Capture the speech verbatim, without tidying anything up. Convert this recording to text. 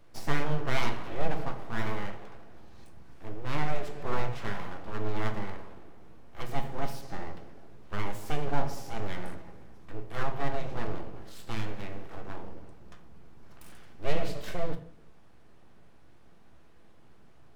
sunback, beautiful planet, and Mary's boy child on the other, as if whispered by a single singer, and elderly women standing alone. These two